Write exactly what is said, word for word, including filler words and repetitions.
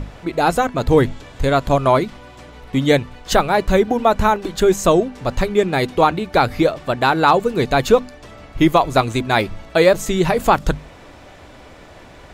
bị đá rát mà thôi, Therathon nói. Tuy nhiên, chẳng ai thấy Bumathan bị chơi xấu và thanh niên này toàn đi cà khịa và đá láo với người ta trước. Hy vọng rằng dịp này, a ép xê hãy phạt thật